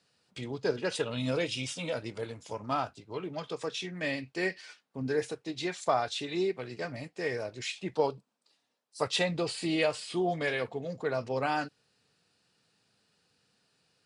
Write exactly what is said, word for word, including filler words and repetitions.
più teoria c'erano in registri a livello informatico. Lui molto facilmente, con delle strategie facili, praticamente era riuscito, tipo facendosi assumere o comunque lavorando